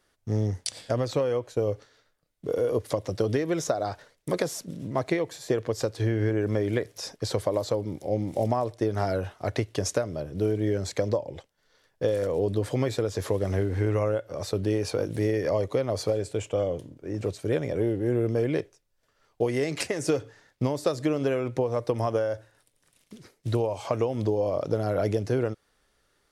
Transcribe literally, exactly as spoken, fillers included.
Mm. Ja, men så har jag också uppfattat det. Och det är väl så här, man kan, man kan ju också se det på ett sätt, hur, hur är det möjligt i så fall. Alltså om, om, om allt i den här artikeln stämmer, då är det ju en skandal. Eh, och då får man ju ställa sig frågan, hur, hur har det, alltså det är, vi är A I K, en av Sveriges största idrottsföreningar, hur, hur är det möjligt? Och egentligen så, någonstans grundar det väl på att de hade, då har de då, den här agenturen